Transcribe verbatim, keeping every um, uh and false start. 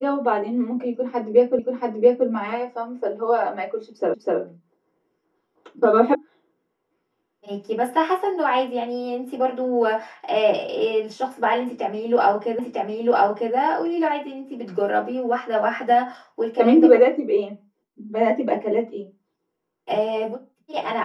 وبعدين ممكن يكون حد بياكل يكون حد بياكل معاه فاهم، فاللي هو ما ياكلش بسبب بسببي. فباحب فاهماكِ، بس حاسة إنه عادي يعني أنتِ برضه آآ الشخص بقى اللي أنتِ بتعملي له أو كده أنتِ بتعملي له أو كده، قولي له عادي إن أنتِ بتجرّبي واحدة، واحدة طب والكلام أنتِ ده بدأتِ بإيه؟ بدأتِ بأكلات إيه؟ آآ بُصّي أنا